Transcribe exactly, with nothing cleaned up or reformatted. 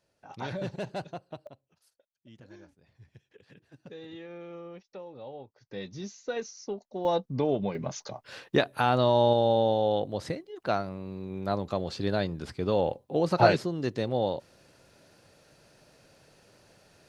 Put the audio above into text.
言いたくなりますね。っていう人が多くて、実際そこはどう思いますか？いや、あのーもう先入観なのかもしれないんですけど、大阪に住んでても、